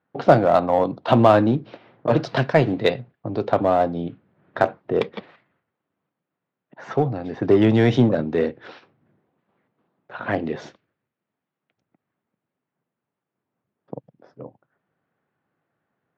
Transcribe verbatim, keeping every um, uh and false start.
奥さんがあの、たまに、割と高いんで、ほんとたまに買って。そうなんです。で、輸入品なんで高いんです。そうですよ。